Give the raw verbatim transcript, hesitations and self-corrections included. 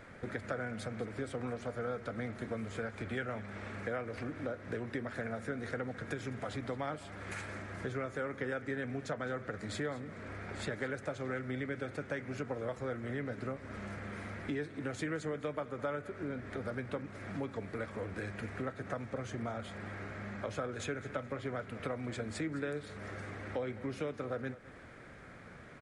que están en Santa Lucía son unos sacerdotes también que cuando se adquirieron eran los de última generación. Dijéramos que este es un pasito más, es un acelerador que ya tiene mucha mayor precisión. Si aquel está sobre el milímetro, este está incluso por debajo del milímetro. Y, es, y nos sirve sobre todo para tratar tratamientos muy complejos de estructuras que están próximas, o sea, lesiones que están próximas a estructuras muy sensibles o incluso tratamientos